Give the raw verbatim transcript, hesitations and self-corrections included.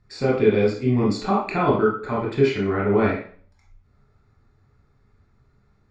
accepted as England's top caliber competition right away.